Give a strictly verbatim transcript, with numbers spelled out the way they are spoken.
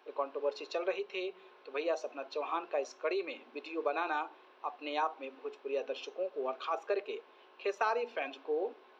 ये कंट्रोवर्सी चल रही थी। तो भैया सपना चौहान का इस कड़ी में वीडियो बनाना अपने आप में भोजपुरिया दर्शकों को और ख़ास करके खेसारी फैंस को